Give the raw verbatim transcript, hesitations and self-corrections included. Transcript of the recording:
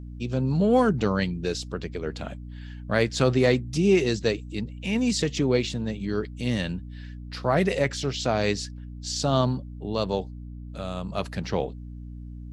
even more during this particular time, right? So the idea is that in any situation that you're in, try to exercise some level um, of control.